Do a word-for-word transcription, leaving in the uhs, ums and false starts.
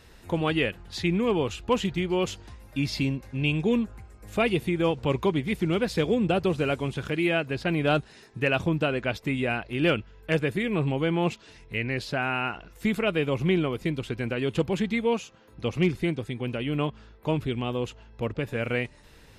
como ayer, sin nuevos positivos y sin ningún fallecido por COVID diecinueve, según datos de la Consejería de Sanidad de la Junta de Castilla y León. Es decir, nos movemos en esa cifra de dos mil novecientos setenta y ocho positivos, dos mil ciento cincuenta y uno confirmados por P C R